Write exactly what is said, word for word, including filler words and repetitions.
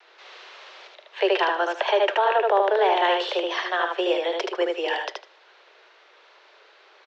Fe gafodd pedwar o bobl eraill eu hanafu yn y digwyddiad.